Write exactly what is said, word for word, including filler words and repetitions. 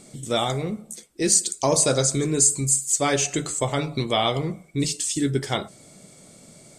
sagen, ist, außer dass mindestens zwei Stück vorhanden waren, nicht viel bekannt.